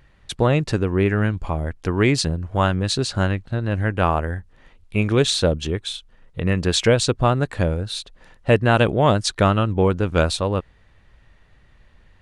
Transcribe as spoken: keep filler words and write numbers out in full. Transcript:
explain to the reader in part the reason why Missus Huntington and her daughter, English subjects, and in distress upon the coast, had not at once gone on board the vessel of